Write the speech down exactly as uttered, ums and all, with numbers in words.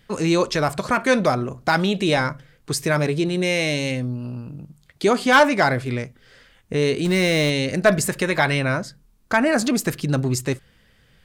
Και ταυτόχρονα ποιο είναι το άλλο. Τα μύτια που στην Αμερική είναι και όχι άδικα ρε φίλε. Είναι, δεν τα πιστεύκεται κανένας. Κανένας δεν πιστεύει να που πιστεύει.